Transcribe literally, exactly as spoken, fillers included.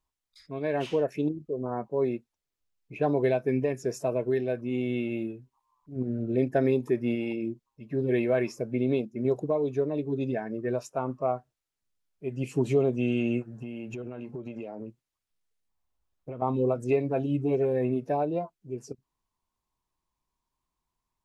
Non era ancora finito, ma poi diciamo che la tendenza è stata quella di mh, lentamente di, di chiudere i vari stabilimenti. Mi occupavo di giornali quotidiani, della stampa e diffusione di, di giornali quotidiani. Eravamo l'azienda leader in Italia del